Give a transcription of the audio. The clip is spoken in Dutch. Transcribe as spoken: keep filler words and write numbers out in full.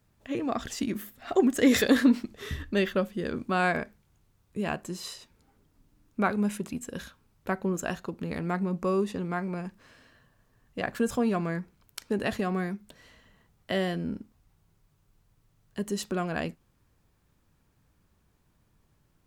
helemaal agressief. Hou me tegen. Nee, grapje. Maar ja, het is... maakt me verdrietig. Daar komt het eigenlijk op neer. Het maakt me boos en het maakt me... ja, ik vind het gewoon jammer. Ik vind het echt jammer. En het is belangrijk.